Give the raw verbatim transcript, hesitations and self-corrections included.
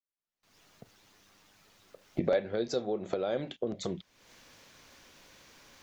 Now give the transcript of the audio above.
Die beiden Hölzer wurden verleimt und zum